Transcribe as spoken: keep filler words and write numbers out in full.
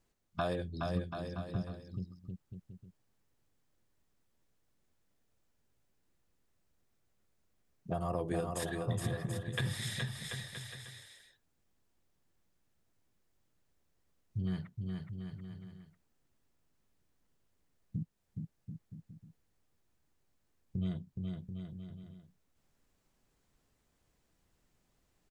ايوه بالظبط. يا نهار ابيض. مم. مم. مم.